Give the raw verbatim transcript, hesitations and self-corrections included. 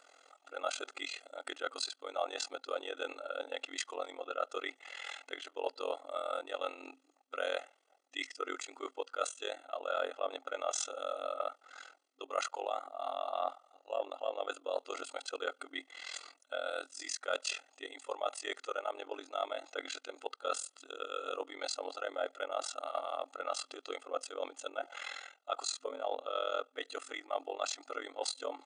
pre nás všetkých, keďže ako si spomínal, nie sme tu ani jeden nejaký vyškolení moderátori, takže bolo to nielen pre tých, ktorí účinkujú v podcaste, ale aj hlavne pre nás dobrá škola a hlavná, hlavná vec bola to, že sme chceli akoby získať tie informácie, ktoré nám neboli známe, takže ten podcast robíme samozrejme aj pre nás a pre nás sú tieto informácie veľmi cenné. Ako si spomínal, Peťo Friedman bol našim prvým hosťom